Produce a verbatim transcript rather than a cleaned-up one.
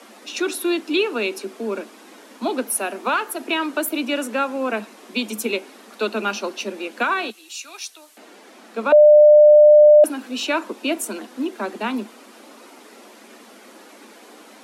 Чур суетливые эти куры. Могут сорваться прямо посреди разговора. Видите ли, кто-то нашел червяка или еще что. Говорят, о разных вещах у Петсона никогда не